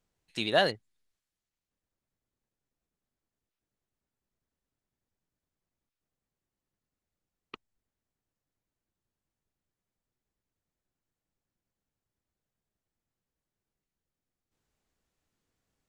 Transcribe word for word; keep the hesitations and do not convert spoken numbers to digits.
actividades.